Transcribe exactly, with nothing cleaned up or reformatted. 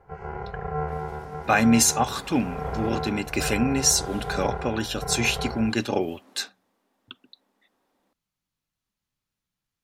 Bei Missachtung wurde mit Gefängnis und körperlicher Züchtigung gedroht.